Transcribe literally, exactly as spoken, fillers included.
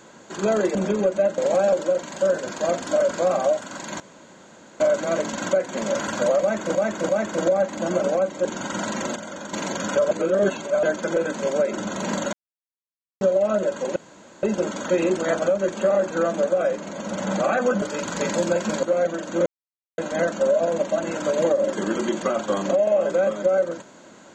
Larry can do with that wild left turn across my bow. I'm not expecting it. So I like to like to like to watch them and watch it until they're committed to wait. Along at the leading speed, we have another Charger on the right. Now, I wouldn't these people making the drivers do it there for all the money in the world. They're really be trapped on. Oh, that driver.